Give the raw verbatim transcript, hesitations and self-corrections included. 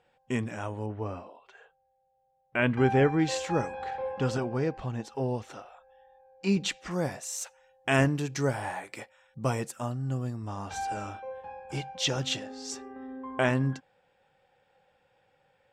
in our world. And with every stroke does it weigh upon its author, each press and drag by its unknowing master, it judges, and